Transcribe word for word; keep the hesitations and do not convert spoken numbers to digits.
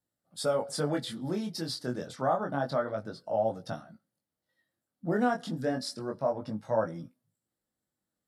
So, so which leads us to this. Robert and I talk about this all the time. We're not convinced the Republican Party